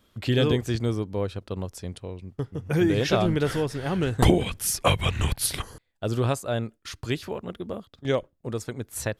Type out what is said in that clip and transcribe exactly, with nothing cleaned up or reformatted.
Kilian so. denkt sich nur so, boah, ich hab doch noch zehntausend. Ich schüttel mir das so aus dem Ärmel. Kurz, aber nutzlos. Also du hast ein Sprichwort mitgebracht? Ja. Und das fängt mit Z